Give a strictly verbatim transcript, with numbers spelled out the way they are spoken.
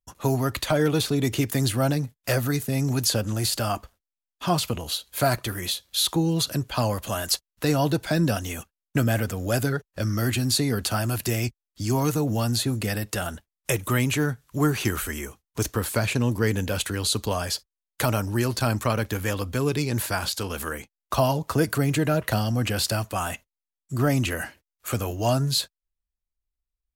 who work tirelessly to keep things running, everything would suddenly stop. Hospitals, factories, schools, and power plants, they all depend on you. No matter the weather, emergency, or time of day, you're the ones who get it done. At Grainger, we're here for you with professional-grade industrial supplies. Count on real-time product availability and fast delivery. Call, click Grainger dot com, or just stop by. Grainger, for the ones